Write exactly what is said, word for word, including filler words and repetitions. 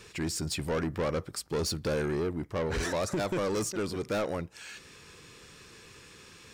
Since you've already brought up explosive diarrhea, we probably lost half our listeners with that one.